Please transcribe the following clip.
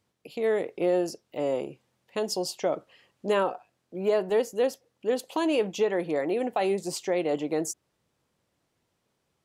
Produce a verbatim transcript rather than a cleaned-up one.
here is a pencil stroke. Now, yeah, there's there's there's plenty of jitter here, and even if I used a straight edge against